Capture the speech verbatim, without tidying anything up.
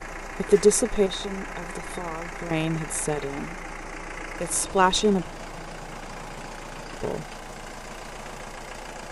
But the dissipation of the fog rain had set in, its splashing about.